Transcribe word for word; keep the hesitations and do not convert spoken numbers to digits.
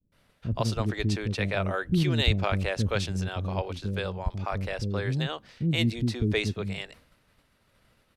Also, don't forget to check out our Q and A podcast, Questions and Alcohol, which is available on podcast players now, and YouTube, Facebook, and